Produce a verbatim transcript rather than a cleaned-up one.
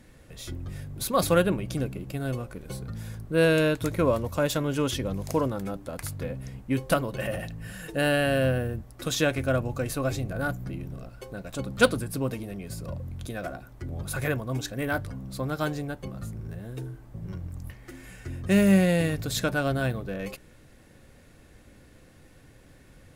し、まあそれでも生きなきゃいけないわけです。で、えっと、今日はあの会社の上司があのコロナになったっつって言ったので、えー、年明けから僕は忙しいんだなっていうのがなんかちょっとちょっと絶望的なニュースを聞きながら、もう酒でも飲むしかねえなと、そんな感じになってますね。うん、えーと仕方がないので